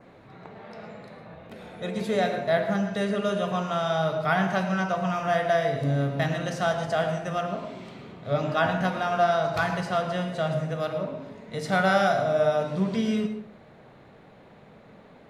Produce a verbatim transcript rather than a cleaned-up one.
এর কিছু অ্যাডভান্টেজ হলো যখন কারেন্ট থাকবে না তখন আমরা এটা প্যানেলের সাহায্যে চার্জ দিতে পারবো এবং কারেন্ট থাকলে আমরা কারেন্টের সাহায্যেও চার্জ দিতে পারবো। এছাড়া দুটি